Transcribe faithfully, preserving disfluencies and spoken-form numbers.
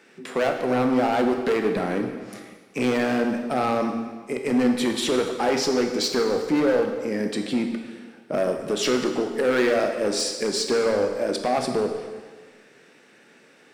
prep around the eye with betadine, and um, and then to sort of isolate the sterile field and to keep uh, the surgical area as, as sterile as possible.